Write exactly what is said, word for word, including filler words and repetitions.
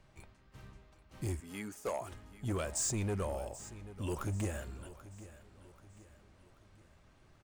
If you thought you had seen it all, look again.